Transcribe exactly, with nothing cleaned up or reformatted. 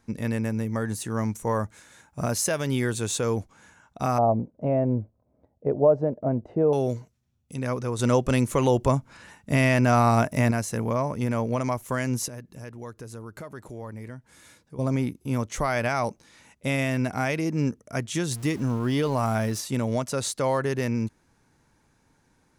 and, and in the emergency room for uh, seven years or so. Um, and it wasn't until, you know, there was an opening for LOPA, and uh, and I said, well, you know, one of my friends had, had worked as a recovery coordinator. Well, let me, you know, try it out. And I didn't, I just didn't realize, you know, once I started and